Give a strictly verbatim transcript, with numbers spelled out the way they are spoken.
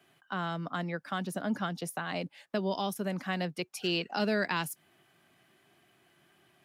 um, on your conscious and unconscious side that will also then kind of dictate other aspects